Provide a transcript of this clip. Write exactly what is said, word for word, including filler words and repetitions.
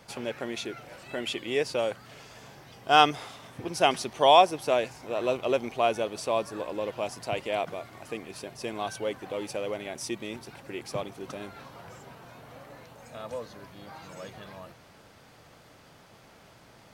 from their premiership premiership year. So um, I wouldn't say I'm surprised. I'd say eleven players out of a side's a lot, a lot of players to take out, but I think you've seen last week the Doggies how they went against Sydney. It's pretty exciting for the team. Uh, what was the review from the weekend like?